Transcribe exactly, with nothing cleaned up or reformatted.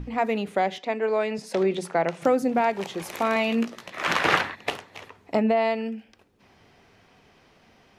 Didn't have any fresh tenderloins, so we just got a frozen bag, which is fine. And then